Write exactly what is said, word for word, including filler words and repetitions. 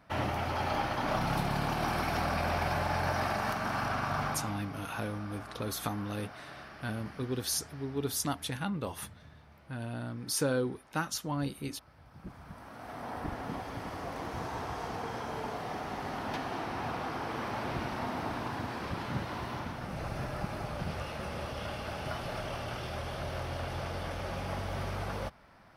Time at home with close family, um, we would have we would have snapped your hand off. Um, so that's why it's.